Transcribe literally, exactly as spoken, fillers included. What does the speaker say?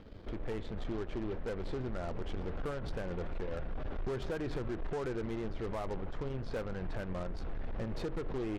to patients who were treated with bevacizumab, which is the current standard of care, where studies have reported a median survival between seven and ten months, and typically